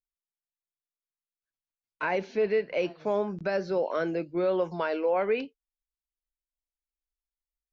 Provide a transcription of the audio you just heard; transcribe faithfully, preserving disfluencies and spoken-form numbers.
I fitted a chrome bezel on the grille of my lorry.